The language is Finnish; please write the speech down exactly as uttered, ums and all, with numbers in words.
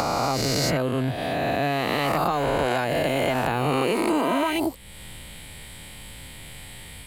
seudun kauppoja eteenpäin.